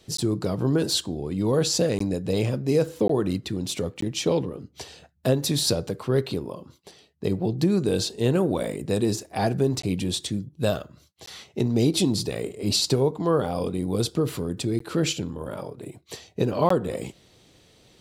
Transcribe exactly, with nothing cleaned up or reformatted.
to a government school, you are saying that they have the authority to instruct your children and to set the curriculum. They will do this in a way that is advantageous to them. In Machen's day, a Stoic morality was preferred to a Christian morality. In our day,